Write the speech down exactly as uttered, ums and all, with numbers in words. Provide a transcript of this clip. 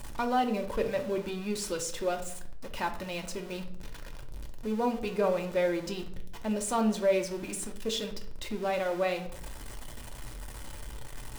Our lighting equipment would be useless to us, the captain answered me. We won't be going very deep, and the sun's rays will be sufficient to light our way.